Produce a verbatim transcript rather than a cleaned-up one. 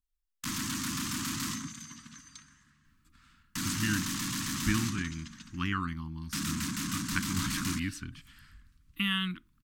this weird building, layering almost of, of technological usage. And